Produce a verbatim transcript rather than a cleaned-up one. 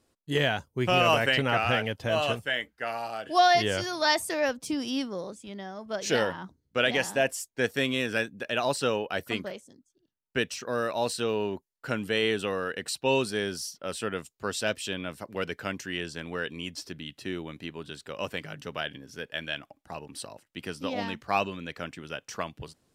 Yeah, we can oh, go back to not God. paying attention. Oh, thank God. Well, it's yeah. the lesser of two evils, you know, but sure. yeah. But I yeah. guess that's the thing is, it also, I think, bet- or also conveys or exposes a sort of perception of where the country is and where it needs to be, too, when people just go, oh, thank God, Joe Biden is it, and then problem solved. Because the yeah. only problem in the country was that Trump was